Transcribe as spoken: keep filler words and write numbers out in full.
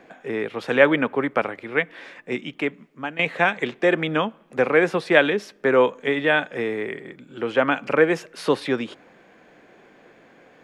eh, Rosalía Winocuri Parraguirre, eh, y que maneja el término de redes sociales, pero ella eh, los llama redes sociodigitales.